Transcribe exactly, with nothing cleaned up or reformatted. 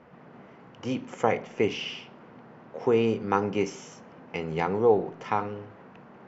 Deep Fried Fish Kueh Manggis and Yang Rou Tang